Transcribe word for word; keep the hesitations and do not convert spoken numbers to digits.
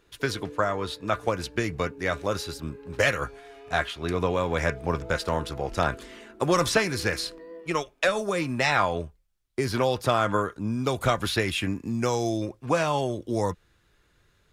physical prowess, not quite as big, but the athleticism better, actually, although Elway had one of the best arms of all time. What I'm saying is this. You know, Elway now is an all-timer, no conversation, no well or